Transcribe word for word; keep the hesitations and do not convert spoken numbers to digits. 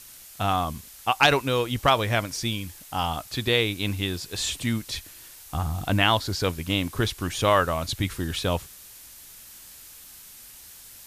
Um, I don't know. You probably haven't seen uh, today in his astute uh, analysis of the game, Chris Broussard on Speak for Yourself